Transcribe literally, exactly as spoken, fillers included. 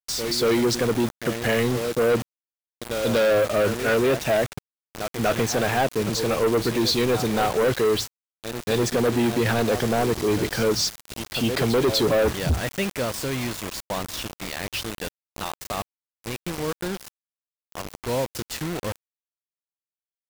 so he was going to be preparing for the, uh, an early attack. Nothing's going to happen. He's going to overproduce units and not workers. Then he's going to be behind economically because he committed too hard. Yeah, I think uh, Soyu's response should be actually to not stop making workers. Um, go up to two or